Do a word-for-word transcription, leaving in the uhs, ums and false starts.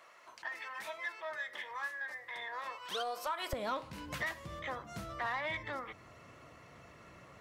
아, 저 핸드폰을 주웠는데요. 몇 살이세요? 네, 저 나이도